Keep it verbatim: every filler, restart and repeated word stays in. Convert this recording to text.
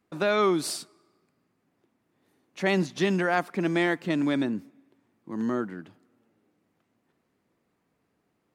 those transgender African American women were murdered.